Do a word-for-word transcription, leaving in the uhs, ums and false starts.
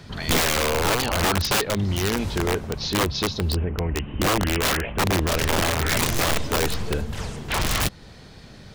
I wouldn't say immune to it, but sealed systems isn't going to heal you. You'll still be running around in the place to